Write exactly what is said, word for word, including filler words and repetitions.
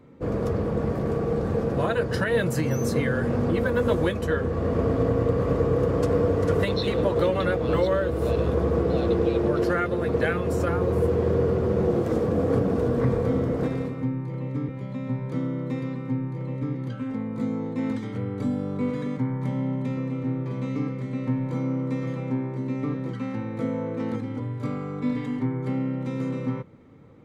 A lot of transients here, even in the winter. I think people going up north or traveling down south.